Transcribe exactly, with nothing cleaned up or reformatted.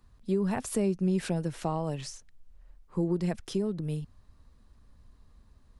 You have saved me from the fowlers, who would have killed me.